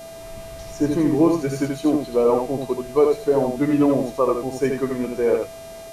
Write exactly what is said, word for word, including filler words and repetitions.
C'est une grosse déception. Tu vas à l'encontre du vote fait en deux mille onze par le Conseil communautaire.